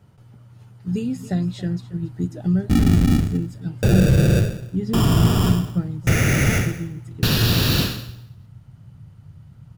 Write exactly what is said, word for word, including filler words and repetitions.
These sanctions prohibit American citizens and foreigners using the European currency and trading with Iran.